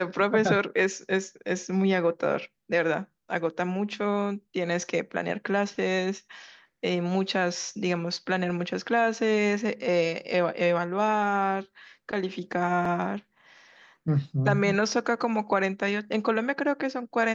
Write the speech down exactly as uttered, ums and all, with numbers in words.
El profesor es, es, es muy agotador, de verdad. Agota mucho, tienes que planear clases, eh, muchas, digamos, planear muchas clases, eh, eva- evaluar, calificar. También Ujú. nos toca como cuarenta y ocho, en Colombia creo que son